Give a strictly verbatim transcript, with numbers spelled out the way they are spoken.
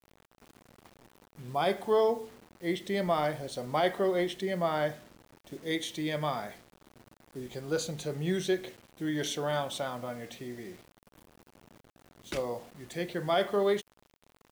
Micro H D M I, has a micro H D M I to H D M I, where you can listen to music through your surround sound on your T V. So you take your micro H D M I